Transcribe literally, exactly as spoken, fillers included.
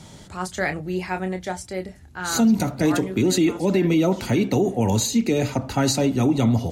辛格繼續表示，我哋未有睇到俄羅斯嘅核態勢有任何